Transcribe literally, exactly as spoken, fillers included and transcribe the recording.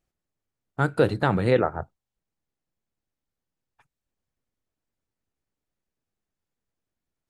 ถ้าเกิดที่ต่างประเทศเหรอครับ